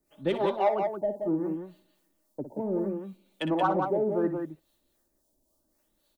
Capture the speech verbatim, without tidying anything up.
they were all accessories, a queen, and the line of David